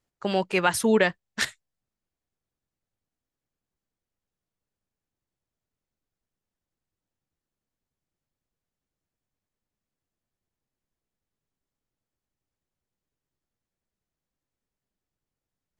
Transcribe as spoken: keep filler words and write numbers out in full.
como que basura.